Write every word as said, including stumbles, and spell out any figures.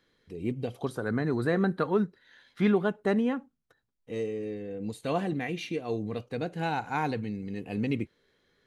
يبدأ في كورس ألماني. وزي ما انت قلت، في لغات تانية آه، مستواها المعيشي او مرتباتها اعلى من من الالماني